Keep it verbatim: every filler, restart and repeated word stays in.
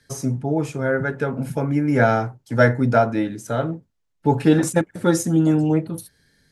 assim, poxa, o Harry vai ter algum familiar que vai cuidar dele, sabe? Porque ele sempre foi esse menino muito